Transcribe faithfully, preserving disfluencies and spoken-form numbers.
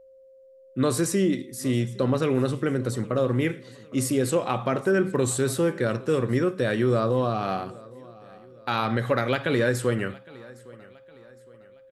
No sé si, si tomas alguna suplementación para dormir y si eso, aparte del proceso de quedarte dormido, te ha ayudado a, a mejorar la calidad de sueño.